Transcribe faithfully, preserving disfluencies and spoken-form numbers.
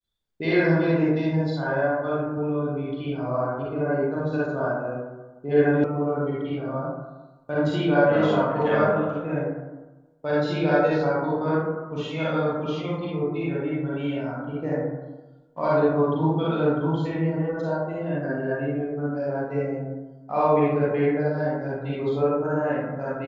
पेड़ हमें देते हैं छाया, फल फूल और मीठी हवा। ठीक है भाई, एकदम सच बात है। पेड़ हमें फूल और मीठी हवा। पंछी गाते क्या बात है, शाखों क्या पर, बात है। ठीक है। पंछी गाते शाखों पर, खुशियां अ, खुशियों की होती रही ध्वनि यहाँ। ठीक है। और देखो, धूप अ, धूप से भी हमें बचाते हैं, हरियाली में उमंग फैलाते हैं। आओ मिलकर पेड़ लगाएं, धरती को स्वर्ग बनाएं, धरती